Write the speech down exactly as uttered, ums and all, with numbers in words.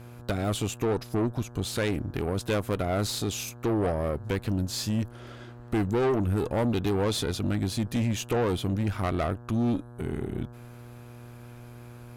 der er så stort fokus på sagen. Det er jo også derfor, der er så stor, hvad kan man sige, bevågenhed om det. Det er jo også, altså man kan sige, de historier, som vi har lagt ud, øh,